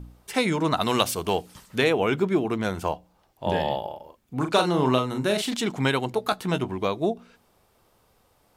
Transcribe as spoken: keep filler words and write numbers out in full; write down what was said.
세율은 안 올랐어도 내 월급이 오르면서 어, 네. 물가는 올랐는데 실질 구매력은 똑같음에도 불구하고